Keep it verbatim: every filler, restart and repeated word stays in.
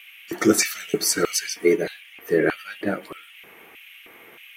They classify themselves as either Theravada or